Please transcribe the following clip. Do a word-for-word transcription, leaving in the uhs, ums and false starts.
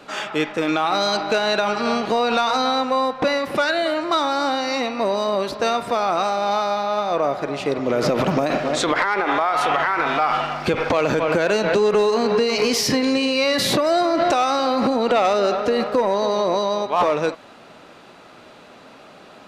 इतना करम गुलामों पे फरमाए मुस्तफ़ा। और आखिरी शेर मुलाज़ा फरमाए सुभान अल्लाह सुभान अल्लाह कि पढ़ कर दुरूद इसलिए सोता हूँ रात को, पढ़